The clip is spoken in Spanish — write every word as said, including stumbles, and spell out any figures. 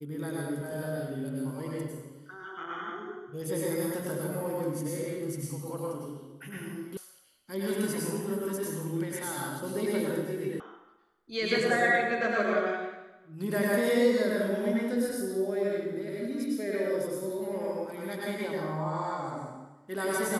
tiene la gráfica de la noventa. Entonces realmente hasta como veintiséis, veinticinco cortos. Hay unos que son muy grandes, que son muy pesados, son de diferentes. ¿Y esa está en qué plataforma? Mira que en algún momento estuvo en Netflix, pero estuvo como, hay una que llamaba El A B C